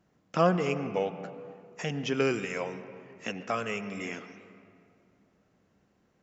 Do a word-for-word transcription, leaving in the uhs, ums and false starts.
Tan Eng Bock, Angela Leong, and Tan Eng Liang.